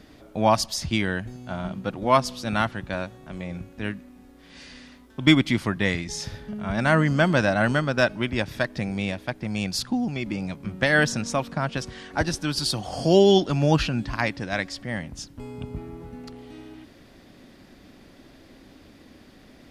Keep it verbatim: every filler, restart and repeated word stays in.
wasps here, uh, but wasps in Africa, I mean, they're will be with you for days. Uh, and I remember that. I remember that really affecting me, affecting me in school, me being embarrassed and self-conscious. I just, there was just a whole emotion tied to that experience.